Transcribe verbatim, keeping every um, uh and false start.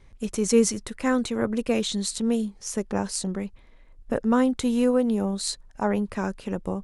"It is easy to count your obligations to me," said Glastonbury, "but mine to you and yours are incalculable.